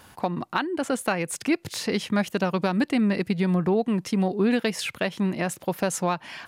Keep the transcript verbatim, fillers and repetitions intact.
kommen an, dass es da jetzt gibt. Ich möchte darüber mit dem Epidemiologen Timo Ulrichs sprechen. Er ist Professor